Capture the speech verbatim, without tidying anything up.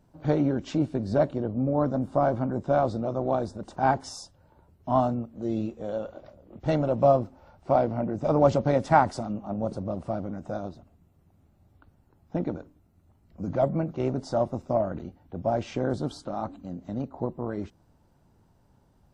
pay your chief executive more than five hundred thousand dollars, otherwise the tax on the uh, payment above five hundred thousand dollars, otherwise you'll pay a tax on, on what's above five hundred thousand dollars. Think of it. The government gave itself authority to buy shares of stock in any corporation